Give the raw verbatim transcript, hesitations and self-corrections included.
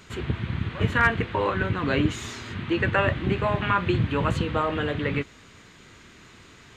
Eh, sa Antipolo na guys. Hindi ko, hindi ko mabidyo kasi baka malaglag.